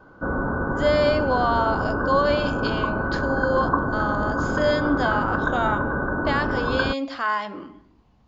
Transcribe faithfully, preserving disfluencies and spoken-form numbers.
They were going to uh, send her back in time.